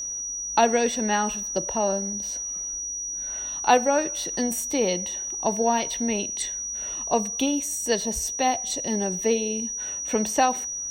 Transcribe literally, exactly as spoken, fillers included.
I wrote him out of the poems. I wrote instead of white meat, of geese that are spat in a V from South